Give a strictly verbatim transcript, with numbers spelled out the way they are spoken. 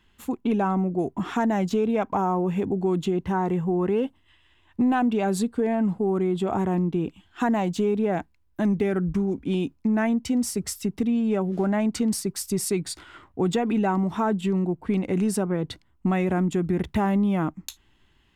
fuɗɗi laamugo ha Nigeria ɓaawo heɓugo jetaare hoore. Nnamdi Azikiwe on hoorejo arande ha Nigeria nder duuɓi nineteen sixty-three yahugo nineteen sixty-six. O jaɓi laamu ha jungo Queen Elizabeth Mairamjo Birtaniya.